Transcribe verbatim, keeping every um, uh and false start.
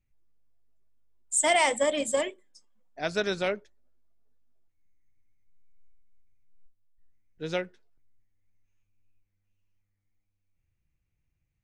Sir, as a result? As a result? Result?